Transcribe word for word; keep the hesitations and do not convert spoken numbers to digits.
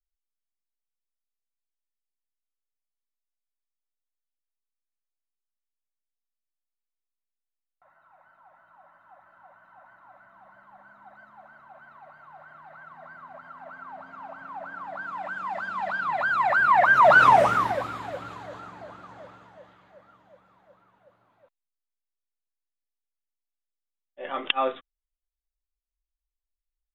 I'm Alex.